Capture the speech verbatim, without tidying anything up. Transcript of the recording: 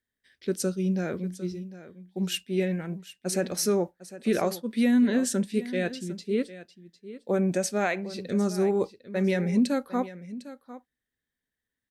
Glycerin da irgendwie rumspielen und was halt auch so viel ausprobieren ist und viel Kreativität. Und das war eigentlich immer so bei mir im Hinterkopf.